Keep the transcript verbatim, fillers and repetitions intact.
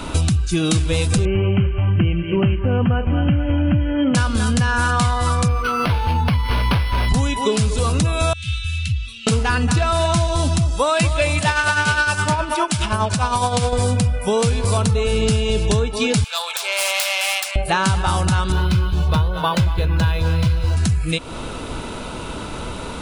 Chưa về quê đêm tuổi thơ mất năm nào, vui cùng ruộng nước đàn trâu với cây đa khóm trúc thảo cao, với con đê với chiếc cầu tre đã bao năm vắng bóng chân anh.